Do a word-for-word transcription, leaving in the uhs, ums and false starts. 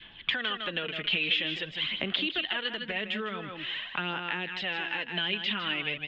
Turn off the notifications and, and keep it out of the bedroom uh, at uh, at nighttime.